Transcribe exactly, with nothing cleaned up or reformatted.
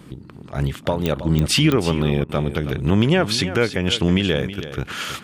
они вполне аргументированные там, и так далее. Но меня всегда, конечно, умиляет это